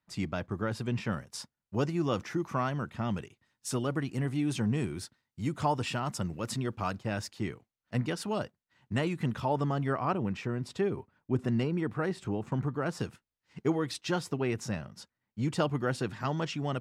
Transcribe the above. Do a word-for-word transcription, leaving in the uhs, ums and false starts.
to you by Progressive Insurance. Whether you love true crime or comedy, celebrity interviews or news, you call the shots on what's in your podcast queue. And guess what? Now you can call them on your auto insurance too with the Name Your Price tool from Progressive. It works just the way it sounds. You tell Progressive how much you want to